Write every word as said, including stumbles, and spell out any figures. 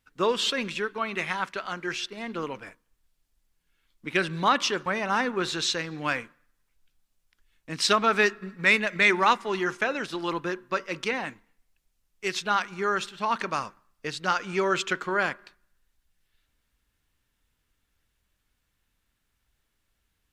Those things you're going to have to understand a little bit. Because much of me, and I was the same way. And some of it may, may ruffle your feathers a little bit, but again, it's not yours to talk about. It's not yours to correct.